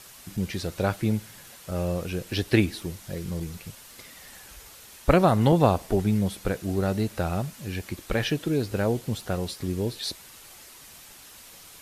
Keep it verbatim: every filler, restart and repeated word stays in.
či sa trafím, že, že tri sú hej, novinky. Prvá nová povinnosť pre úrad je tá, že keď prešetruje zdravotnú starostlivosť